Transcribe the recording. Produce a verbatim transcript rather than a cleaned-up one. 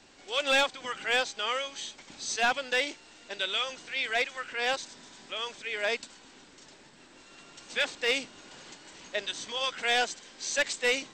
One left over crest, narrows, seventy, and the long three right over crest, long three right, fifty, and the small crest, sixty.